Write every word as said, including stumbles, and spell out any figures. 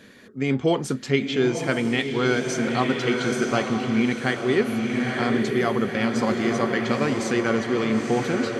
The importance of teachers having networks and other teachers that they can communicate with um, and to be able to bounce ideas off each other, you see that as really important.